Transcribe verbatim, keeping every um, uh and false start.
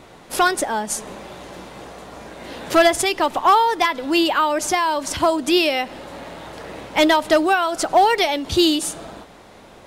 front us. For the sake of all that we ourselves hold dear, and of the world's order and peace,